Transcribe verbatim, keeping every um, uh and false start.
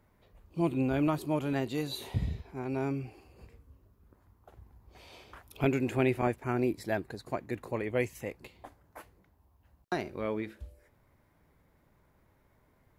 Modern gnome, nice modern edges, and um, one hundred and twenty-five pounds each lamp, because quite good quality, very thick. Right, well we've